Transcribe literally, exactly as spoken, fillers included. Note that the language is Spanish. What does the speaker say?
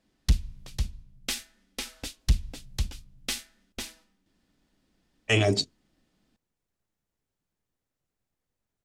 Venga,